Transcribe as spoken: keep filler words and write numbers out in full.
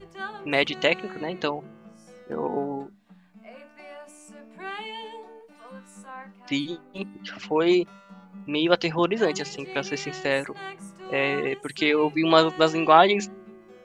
médio e técnico, né? Então eu sim, foi meio aterrorizante, assim, pra ser sincero, é, porque eu vi uma das linguagens